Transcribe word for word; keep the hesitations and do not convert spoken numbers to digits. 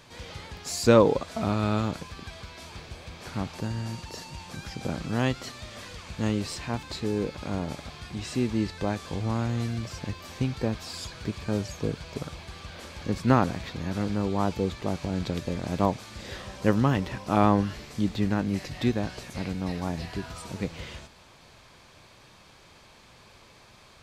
So, uh, crop that, looks about right. Now you just have to, uh, you see these black lines, I think that's because the, the, it's not actually, I don't know why those black lines are there at all. Never mind, um, you do not need to do that, I don't know why I did this, okay.